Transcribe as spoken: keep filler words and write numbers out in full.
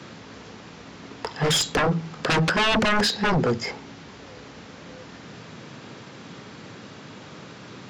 А что? Какая должна быть?